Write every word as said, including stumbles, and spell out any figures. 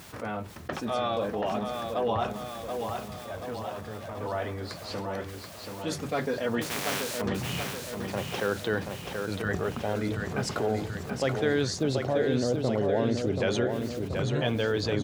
found since uh, you played a lot, uh, a lot, uh, a lot. Yeah, there's a lot. The writing is similar. Just the fact that every, every, every kind of character is very Earthboundy. That's cool. Like there's there's a part in Earthbound where you're walking through a desert, and there is a